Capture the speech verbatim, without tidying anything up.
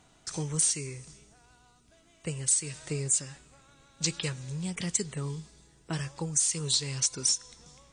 com você. Tenha certeza de que a minha gratidão para com os seus gestos